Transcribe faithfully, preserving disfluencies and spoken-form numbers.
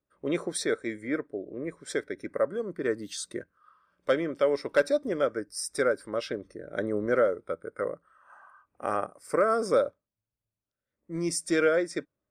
У них у всех, и Whirlpool, у них у всех такие проблемы периодически. Помимо того, что котят не надо стирать в машинке, они умирают от этого. А фраза «не стирайте